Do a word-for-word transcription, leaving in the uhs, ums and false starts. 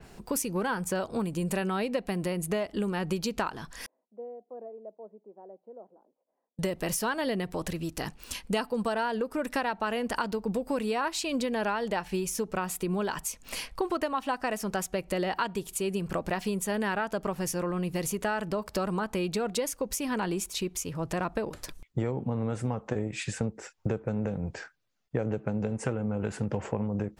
cu siguranță unii dintre noi dependenți de lumea digitală, de părerile pozitive ale celorlalți, de persoanele nepotrivite, de a cumpăra lucruri care aparent aduc bucuria și, în general, de a fi suprastimulați. Cum putem afla care sunt aspectele adicției din propria ființă, ne arată profesorul universitar doctor Matei Georgescu, psihanalist și psihoterapeut. Eu mă numesc Matei și sunt dependent, iar dependențele mele sunt o formă de